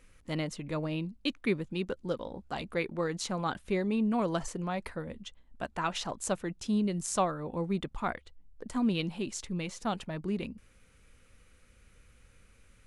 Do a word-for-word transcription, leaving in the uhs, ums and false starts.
Then answered Gawain, It grieveth me but little. Thy great words shall not fear me, nor lessen my courage. But thou shalt suffer teen and sorrow, or we depart. But tell me in haste who may staunch my bleeding.